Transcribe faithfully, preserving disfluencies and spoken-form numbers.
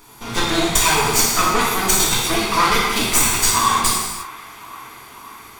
The name tells a reference to the three granite peaks at its heart.